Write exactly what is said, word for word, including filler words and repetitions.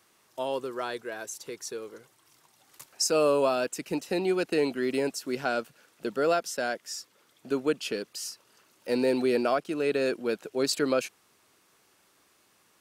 all the ryegrass takes over. So uh, to continue with the ingredients, we have the burlap sacks, the wood chips, and then we inoculate it with oyster mushroom